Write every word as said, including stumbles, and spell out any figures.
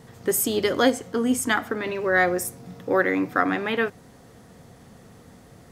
the seed, at least, at least not from anywhere I was ordering from. I might have